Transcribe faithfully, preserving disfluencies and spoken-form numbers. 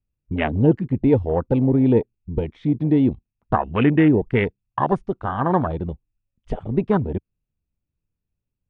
ഞങ്ങൾക്ക് കിട്ടിയ ഹോട്ടൽ മുറിയിലെ ബെഡ്ഷീറ്റിന്റെയും ടവലിന്റെയും ഒക്കെ അവസ്ഥ കാണണമായിരുന്നു. ഛർദ്ദിക്കാൻ വരും.